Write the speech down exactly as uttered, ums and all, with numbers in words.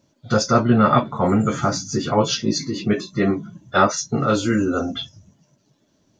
Das Dubliner Abkommen befasst sich ausschließlich mit dem ersten Asylland.